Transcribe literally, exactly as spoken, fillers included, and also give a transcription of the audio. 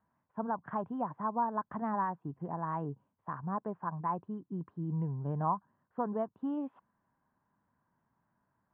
สำหรับใครที่อยากทราบว่าลัคนาราศีคืออะไรสามารถไปฟังได้ที่ อี พี หนึ่งเลยเนาะส่วนเว็บที่